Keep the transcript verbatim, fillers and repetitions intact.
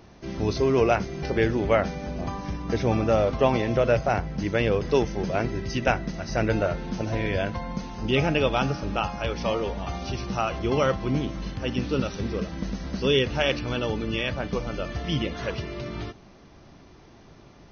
骨酥肉烂，特别入味儿啊。这是我们的庄园招待饭，里边有豆腐、丸子、鸡蛋啊，象征的团团圆圆。你别看这个丸子很大，还有烧肉啊，其实它油而不腻，它已经炖了很久了，所以它也成为了我们年夜饭桌上的必点菜品。